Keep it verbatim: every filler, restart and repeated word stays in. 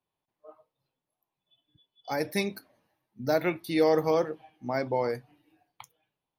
I think that'll cure her, my boy.